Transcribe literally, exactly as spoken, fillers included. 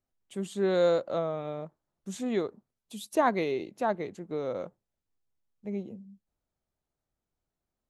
就是呃，不是有，就是嫁给嫁给这个那个演